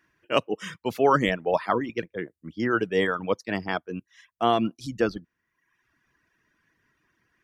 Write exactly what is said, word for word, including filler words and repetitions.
know, beforehand. Well, how are you going to go from here to there, and what's going to happen? Um, he does a